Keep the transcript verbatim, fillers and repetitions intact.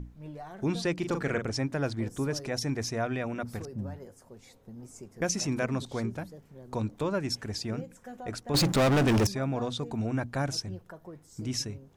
Un séquito que representa las virtudes que hacen deseable a una persona. Casi sin darnos cuenta, con toda discreción, Expósito habla del deseo amoroso como una cárcel. Dice,